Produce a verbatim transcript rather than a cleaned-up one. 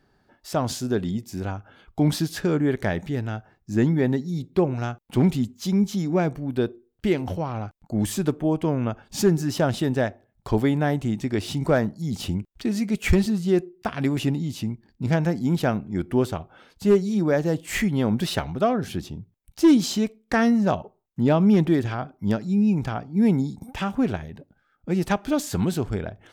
上司的离职啦，公司策略的改变啦，人员的异动啦，总体经济外部的变化啦，股市的波动啦，甚至像现在 COVID 十九 这个新冠疫情，这是一个全世界大流行的疫情，你看它影响有多少，这些意外在去年我们都想不到的事情，这些干扰你要面对它，你要因应它，因为你它会来的，而且它不知道什么时候会来，